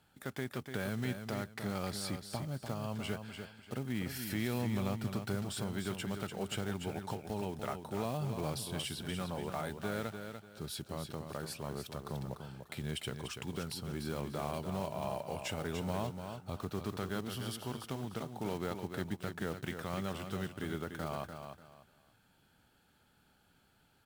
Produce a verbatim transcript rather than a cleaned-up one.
tejto témy, tak si pamätám, že prvý film na túto tému som videl, čo ma tak očaril, bol Coppolov Dracula, vlastne ešte s Winonou Ryder. To si pamätám v Bratislave v takom kine, ešte ako študent som videl dávno a očaril ma. Ako toto, tak ja by som sa skôr k tomu Draculovi ako keby tak prikláňal, že to mi príde taká